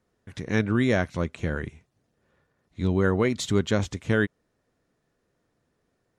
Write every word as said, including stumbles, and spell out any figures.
and react like carry. You'll wear weights to adjust to carry